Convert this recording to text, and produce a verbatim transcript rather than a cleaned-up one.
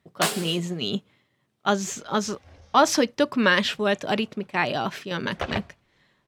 nézni. Az, az, az, hogy tök más volt a ritmikája a filmeknek.